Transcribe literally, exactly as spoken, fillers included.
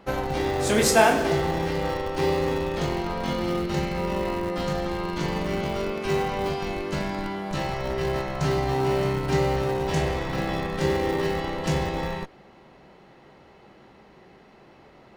Shall we stand?